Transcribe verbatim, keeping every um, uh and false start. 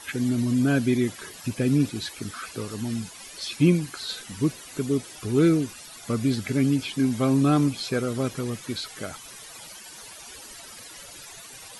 бешеному на берег титаническим штормом. Сфинкс будто бы плыл по безграничным волнам сероватого песка.